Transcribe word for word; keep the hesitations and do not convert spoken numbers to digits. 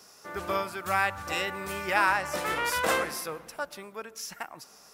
The buzzard right dead in the eyes. Your story's so touching, but it sounds